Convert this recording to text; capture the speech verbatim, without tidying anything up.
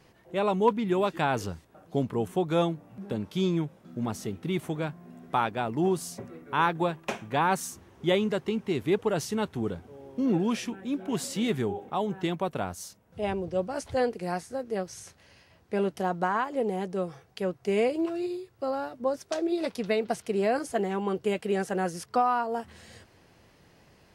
Ela mobiliou a casa, comprou fogão, tanquinho, uma centrífuga, paga a luz, água, gás e ainda tem T V por assinatura. Um luxo impossível há um tempo atrás. É, mudou bastante, graças a Deus. Pelo trabalho, né, do, que eu tenho e pela Bolsa Família, que vem para as crianças, né, eu manter a criança nas escolas.